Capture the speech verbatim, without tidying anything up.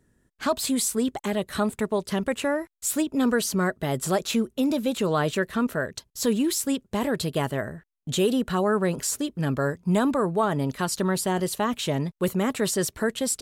Helps you sleep at a comfortable temperature? Sleep Number Smart Beds let you individualize your comfort so you sleep better together. J D Power ranks Sleep Number number one in customer satisfaction with mattresses purchased